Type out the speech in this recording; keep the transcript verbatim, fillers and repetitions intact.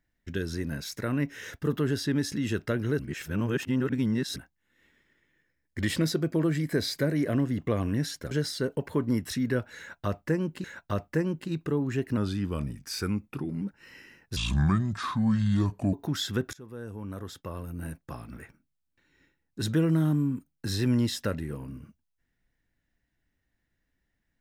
Jde z jiné strany, protože si myslí, že takhle myšlenovešní norginisne. Když na sebe položíte starý a nový plán města, že se obchodní třída a tenký, a tenký proužek nazývaný centrum zmenšují jako kus vepřového na rozpálené pánvi. Zbyl nám zimní stadion.